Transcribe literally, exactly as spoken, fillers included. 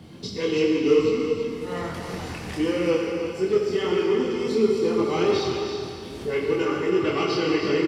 erleben dürfen. Wir sind jetzt hier an einem unwesentlichen Bereich, der im Grunde am Ende der Radschnellmechanik